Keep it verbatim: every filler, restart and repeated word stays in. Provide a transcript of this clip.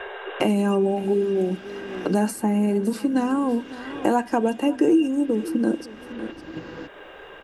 é, ao longo da série. No final, ela acaba até ganhando. No final,